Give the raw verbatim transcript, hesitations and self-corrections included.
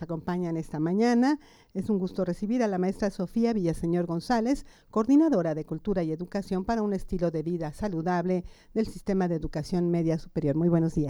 acompañan esta mañana. Es un gusto recibir a la maestra Sofía Villaseñor González, coordinadora de Cultura y Educación para un estilo de vida saludable del Sistema de Educación Media Superior. Muy buenos días.